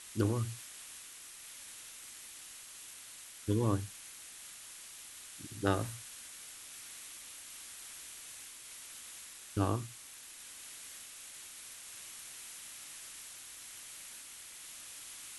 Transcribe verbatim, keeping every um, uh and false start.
Đúng rồi, đúng rồi. Đó, đó,